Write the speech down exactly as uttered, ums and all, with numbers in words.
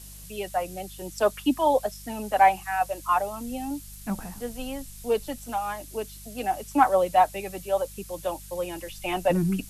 B, as I mentioned. So people assume that I have an autoimmune okay. disease, which it's not, which, you know, it's not really that big of a deal that people don't fully understand, but mm-hmm. pe-